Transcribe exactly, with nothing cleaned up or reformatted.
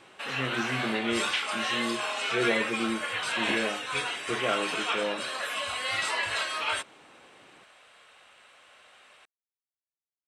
Easy to manage, easy, very lively, easier, especially I would prefer.